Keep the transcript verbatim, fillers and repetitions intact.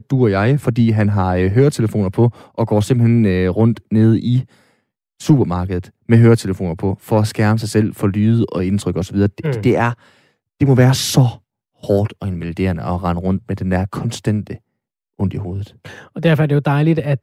du og jeg, fordi han har øh, høretelefoner på, og går simpelthen øh, rundt nede i supermarkedet med høretelefoner på, for at skærme sig selv for lyde og indtryk osv. Det, mm. det, er, det må være så hårdt og invaliderende at rende rundt med den der konstante ondt i hovedet. Og derfor er det jo dejligt, at